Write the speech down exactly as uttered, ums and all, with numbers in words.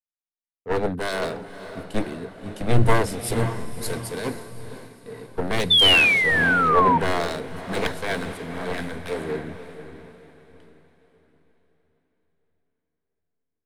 الراجل ده الكبير الكبير ده سلسلة مسلسلات كلها إبداع، يعني الراجل ده نجح فعلا في إن هو يعمل حاجة زي دي.